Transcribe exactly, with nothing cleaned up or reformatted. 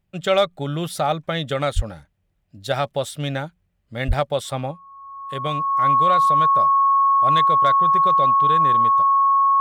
ଏ ଅଞ୍ଚଳ କୁଲୁ ଶାଲ୍ ପାଇଁ ଜଣାଶୁଣା, ଯାହା ପଶ୍ମିନା, ମେଣ୍ଢା ପଶମ ଏବଂ ଆଙ୍ଗୋରା ସମେତ ଅନେକ ପ୍ରାକୃତିକ ତନ୍ତୁରେ ନିର୍ମିତ ।